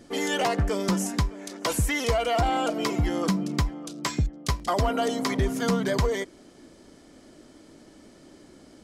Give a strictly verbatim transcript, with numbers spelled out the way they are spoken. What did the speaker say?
Miracles, I see other amigo. I wonder if we they feel the way.